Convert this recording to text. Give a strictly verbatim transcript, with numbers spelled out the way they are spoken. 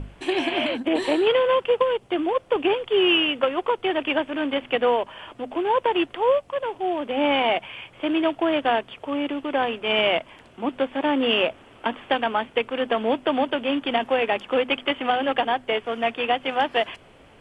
セミの鳴き声ってもっと元気が良かったような気がするんですけど、もうこの辺り遠くの方でセミの声が聞こえるぐらいで、もっとさらに暑さが増してくるともっともっと元気な声が聞こえてきてしまうのかなって、そんな気がします。